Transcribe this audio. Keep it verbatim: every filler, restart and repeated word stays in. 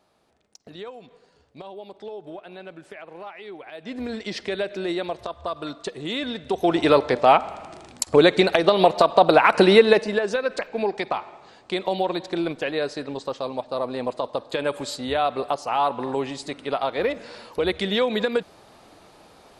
اليوم ما هو مطلوب هو أننا بالفعل نراعي عديد من الإشكالات اللي هي مرتبطة بالتأهيل للدخول إلى القطاع، ولكن أيضا مرتبطة بالعقلية التي لا زالت تحكم القطاع. كاين امور اللي تكلمت عليها السيد المستشار المحترم اللي مرتبطه بالتنافسيه، بالاسعار، باللوجيستيك الى اخره، ولكن اليوم اذا ما